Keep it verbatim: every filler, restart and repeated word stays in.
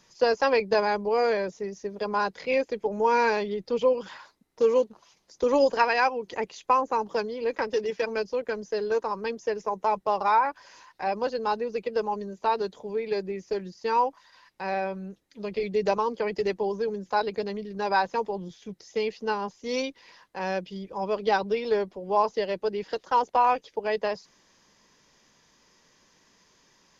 situation avec Deverbois, c'est, c'est vraiment triste. Et pour moi, il est toujours, toujours, c'est toujours aux travailleurs à qui je pense en premier, là, quand il y a des fermetures comme celle-là, même si elles sont temporaires. Euh, moi, j'ai demandé aux équipes de mon ministère de trouver là, des solutions. Euh, donc, il y a eu des demandes qui ont été déposées au ministère de l'Économie et de l'Innovation pour du soutien financier. Euh, puis, on va regarder là, pour voir s'il n'y aurait pas des frais de transport qui pourraient être assurés.